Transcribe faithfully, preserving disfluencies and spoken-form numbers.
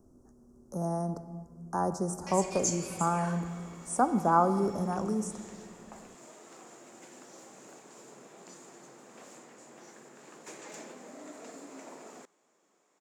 And I just hope that you find some value in at least